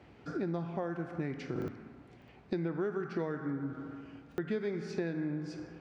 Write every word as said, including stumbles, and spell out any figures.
in the heart of nature, in the River Jordan, forgiving sins